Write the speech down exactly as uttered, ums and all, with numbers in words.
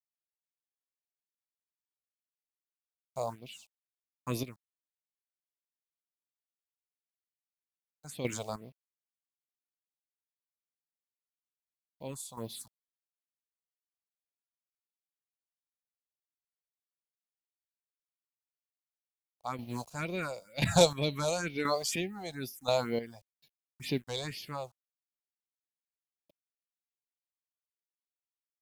Tamamdır. Hazırım. Ne soracaksın abi? Olsun olsun. Abi bu kadar da bana reva- şey mi veriyorsun abi öyle? Bir şey beleş mi al?